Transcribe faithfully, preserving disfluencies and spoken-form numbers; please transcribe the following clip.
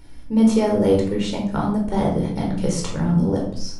Mitya laid Grushenka on the bed and kissed her on the lips.